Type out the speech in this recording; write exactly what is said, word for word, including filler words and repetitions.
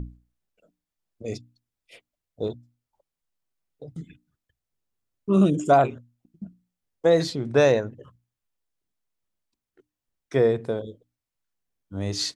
ماشي. سهل. ماشي بداية. اوكي تمام. ماشي.